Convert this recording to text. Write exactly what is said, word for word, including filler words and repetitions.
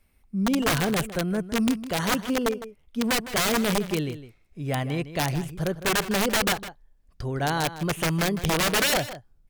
मी लहान असताना तुम्ही काय केले किंवा काय नाही केले याने काहीच फरक पडत नाही बाबा. थोडा आत्मसन्मान ठेवा बरं.